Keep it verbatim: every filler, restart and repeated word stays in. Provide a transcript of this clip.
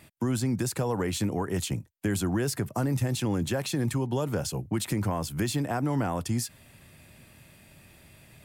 bruising, discoloration, or itching. There's a risk of unintentional injection into a blood vessel, which can cause vision abnormalities,